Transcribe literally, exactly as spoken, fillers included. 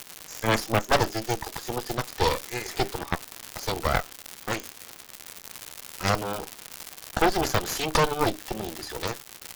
お願いします。まだ全然告知もしてなくて、チケットも発売が、はい。あの、小泉さんの新刊の方行ってもいいんですよね。